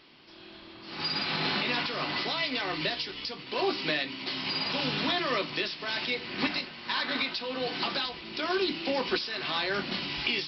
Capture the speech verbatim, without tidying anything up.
And after applying our metric to both men, the winner of this bracket, with an aggregate total about thirty-four percent higher, is